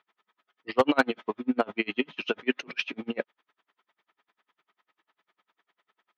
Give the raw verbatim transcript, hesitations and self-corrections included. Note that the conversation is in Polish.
Żona nie powinna wiedzieć, że wieczór ściemnieje.